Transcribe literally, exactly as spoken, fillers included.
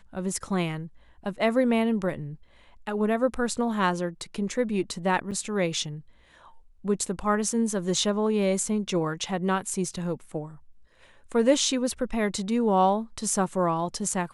of his clan, of every man in Britain, at whatever personal hazard to contribute to that restoration which the partisans of the Chevalier Saint George had not ceased to hope for. For this she was prepared to do all, to suffer all, to sacrifice